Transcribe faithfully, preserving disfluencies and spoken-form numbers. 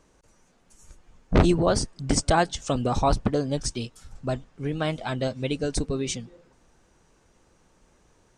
He was discharged from the hospital next day, but remained under medical supervision.